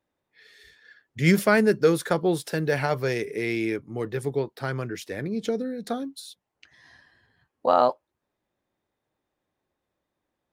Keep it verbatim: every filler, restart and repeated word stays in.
Do you find that those couples tend to have a a more difficult time understanding each other at times? Well